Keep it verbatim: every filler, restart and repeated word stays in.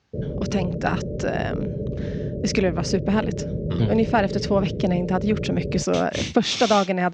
och tänkte att eh, det skulle vara superhärligt. Mm. Ungefär efter två veckor när jag inte hade gjort så mycket, så första dagen jag hade